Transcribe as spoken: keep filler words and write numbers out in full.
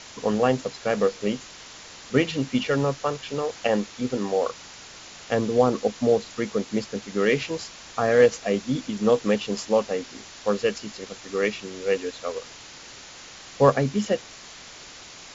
online subscribers list, bridging feature not functional, and even more. And one of most frequent misconfigurations, I R S I D is not matching slot I D for that system configuration in radio server. For I P set